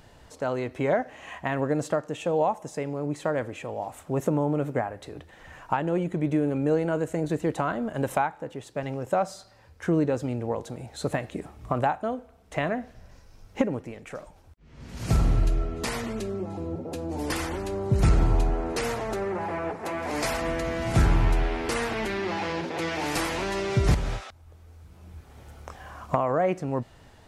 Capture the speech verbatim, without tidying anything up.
It's Elliot Pierre, and we're going to start the show off the same way we start every show off, with a moment of gratitude. I know you could be doing a million other things with your time, and the fact that you're spending with us truly does mean the world to me, so thank you. On that note, Tanner, hit him with the intro. All right, and we're